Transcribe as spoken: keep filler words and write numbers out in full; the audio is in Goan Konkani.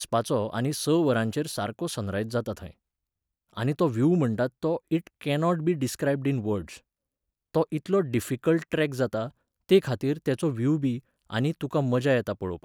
वचपाचो आनी स वरांचेर सारको सनरायज जाता थंय. आनी तो व्ह्यू म्हणटात तो it cannot be described in words. तो इतलो डिफिकल्ट ट्रॅक जाता, तेखातीर तेचो व्ह्यूबी, आनी तुका मजा येता पळोवपाक.